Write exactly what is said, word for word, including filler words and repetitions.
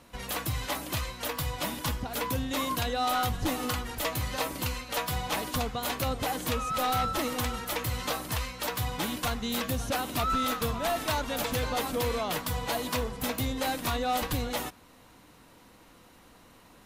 ترقلينا يا أختي چرباندا تأسس کافی ای بندید سخفید و مگردم چه با چورا ای گفتی دیلک میافتی